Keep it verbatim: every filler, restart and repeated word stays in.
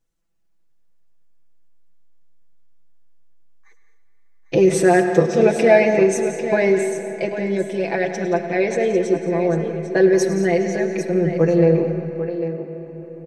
Exacto, solo que a veces pues he tenido que agachar la cabeza y decir como, bueno, tal vez fue una decisión que tomé por el ego.